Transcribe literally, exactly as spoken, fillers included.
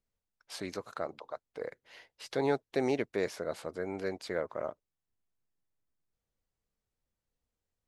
水族館とかって、人によって見るペースがさ、全然違うから。